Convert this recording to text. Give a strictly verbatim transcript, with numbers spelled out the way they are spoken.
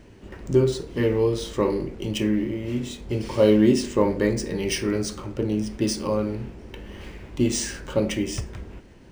those arose from injuries inquiries from banks and insurance companies based on these countries